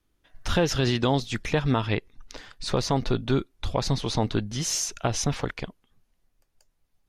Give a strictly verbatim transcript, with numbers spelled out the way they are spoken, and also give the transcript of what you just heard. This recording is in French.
treize résidence du Clair Marais, soixante-deux, trois cent soixante-dix à Saint-Folquin